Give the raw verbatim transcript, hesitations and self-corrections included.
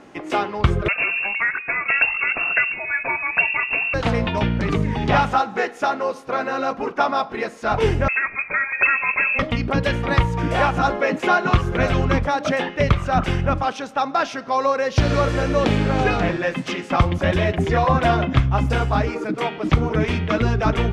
a nostra la salvezza nostra non la portiamo appresso tipo di stress, la salvezza nostra è l'unica certezza, la faccia stambascia colore celor nostra e le ci sono seleziona a sto paese troppo scuro, idolo da